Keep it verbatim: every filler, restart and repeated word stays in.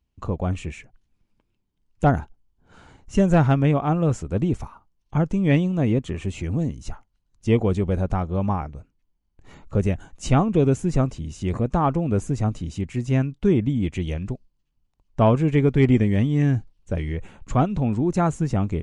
客观事实。当然，现在还没有安乐死的立法，而丁元英呢也只是询问一下，结果就被他大哥骂顿。可见强者的思想体系和大众的思想体系之间对立之严重，导致这个对立的原因在于传统儒家思想给